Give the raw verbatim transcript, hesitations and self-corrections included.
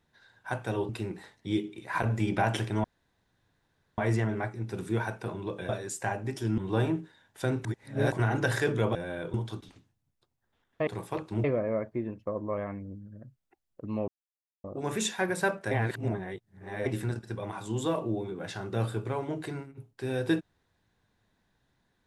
حتى لو ممكن ي- حد يبعت لك ان هو عايز يعمل معاك انترفيو حتى أونلا- استعديت للاونلاين، فانت يكون عندك خبره بقى. آه، النقطه دي اترفضت ممكن. ايوه ايوه اكيد ان شاء الله يعني الموضوع. ومفيش حاجه ثابته يعني عموما، يعني عادي في ناس بتبقى محظوظه ومبيبقاش عندها خبره وممكن ت-